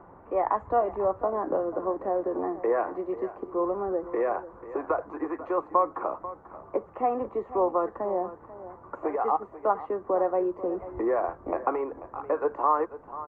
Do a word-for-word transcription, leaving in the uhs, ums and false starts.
Yeah, I started you off on that though, the hotel, didn't I? Yeah. Did you just keep rolling with it? Yeah. So is, that, is it just vodka? It's kind of just raw vodka, yeah. So, yeah, just a splash of whatever you taste. Yeah. yeah. I mean, at the time...